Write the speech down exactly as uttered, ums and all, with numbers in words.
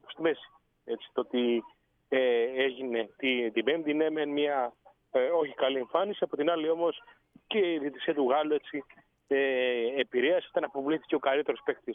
στη μέση. Έτσι, το ότι ε, έγινε την, την Πέμπτη, ναι, με μια ε, όχι καλή εμφάνιση. Από την άλλη όμως και η διαιτησία του Γάλλου έτσι, ε, επηρέασε όταν αποβλήθηκε ο καλύτερος παίκτης